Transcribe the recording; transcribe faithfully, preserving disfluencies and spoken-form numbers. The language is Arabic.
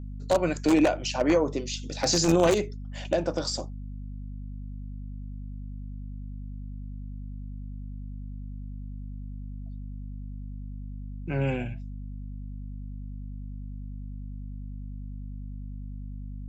تضطر انك تقول لا مش هبيعه وتمشي، بتحسس ان هو ايه، لا انت تخسر. امم